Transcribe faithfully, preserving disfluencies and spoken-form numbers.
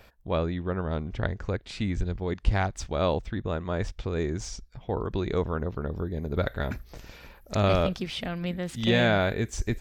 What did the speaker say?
while you run around and try and collect cheese and avoid cats while Three Blind Mice plays horribly over and over and over again in the background. Uh, I think you've shown me this game. Yeah, it's it's